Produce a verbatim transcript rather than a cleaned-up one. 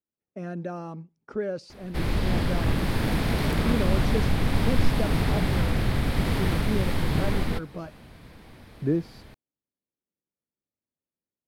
and um, Chris, and, and um, you know, it's just ten steps up there, you know, being a competitor, but this